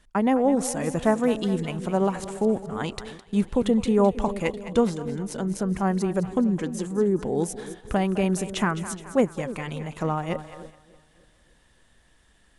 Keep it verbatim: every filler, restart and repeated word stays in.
I know also that every evening for the last fortnight you've put into your pocket dozens and sometimes even hundreds of roubles playing games of chance with Yevgeny Nikolaevich.